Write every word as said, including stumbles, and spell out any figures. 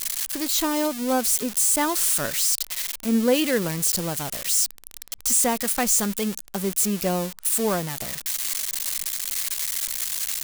for the child loves itself first and later learns to love others, to sacrifice something of its ego for another.